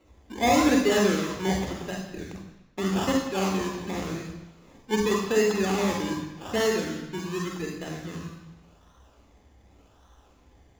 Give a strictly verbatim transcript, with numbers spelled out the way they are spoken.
All the gatherers most effective insist on his family, which they say the honor further to liberate them.